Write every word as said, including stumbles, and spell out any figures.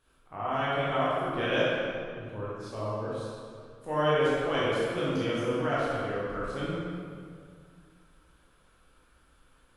I cannot forget it, retorted the Stalwart, for it is quite as flimsy as the rest of your person.